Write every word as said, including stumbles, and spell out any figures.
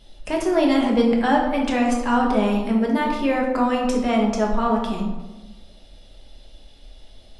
Catalina had been up and dressed all day and would not hear of going to bed until Paula came.